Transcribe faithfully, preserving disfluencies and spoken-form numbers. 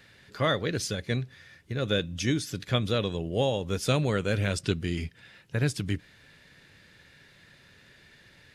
car, wait a second, you know, that juice that comes out of the wall, that somewhere that has to be, that has to be